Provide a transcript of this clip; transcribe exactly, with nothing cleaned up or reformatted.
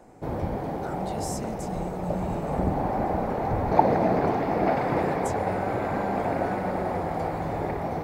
I'm just sitting here.